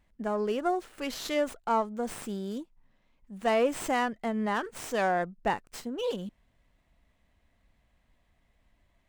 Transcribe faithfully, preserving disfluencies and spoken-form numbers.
The little fishes of the sea, they sent an answer back to me.